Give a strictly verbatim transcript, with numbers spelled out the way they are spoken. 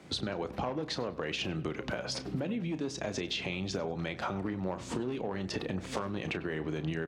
was met with public celebration in Budapest. Many view this as a change that will make Hungary more freely oriented and firmly integrated within Europe.